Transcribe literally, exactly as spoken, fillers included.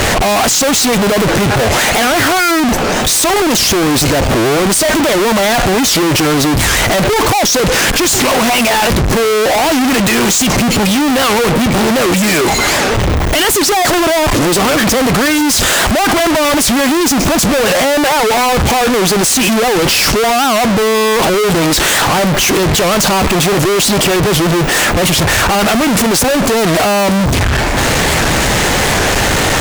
uh, associate with other people. And I heard so many stories at that pool. And the second day, I wore my Appalachia jersey, and Bill Cole said, just go hang out at the pool. All you're going to do is see people you know and people who know you. And that's exactly what happened. It was one hundred ten degrees. Mark Renbaum is here. He's the principal at M L R Partners and the C E O at Schwab Holdings. I'm at Johns Hopkins University. Carrie Bush, um, I'm reading from his LinkedIn. Um,